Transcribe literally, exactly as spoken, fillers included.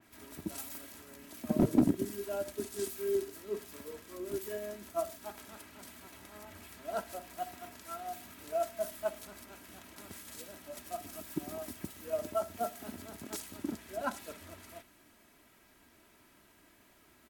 That's what you do. Local again. Yeah.